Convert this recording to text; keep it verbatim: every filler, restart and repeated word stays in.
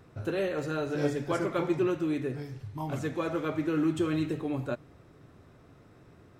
Tres, o sea, hace, sí, hace cuatro hace capítulos poco. tuviste. Sí, hace cuatro capítulos. Lucho Benítez, ¿cómo estás?